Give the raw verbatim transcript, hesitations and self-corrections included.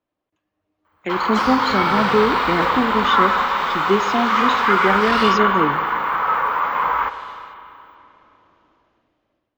Elle comporte un bandeau et un couvre-chef qui descend jusque derrière les oreilles.